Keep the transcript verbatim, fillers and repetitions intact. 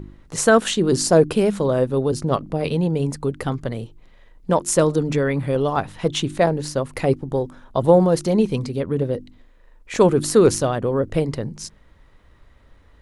The self she was so careful over was not by any means good company. Not seldom during her life had she found herself capable of almost anything to get rid of it, short of suicide or repentance.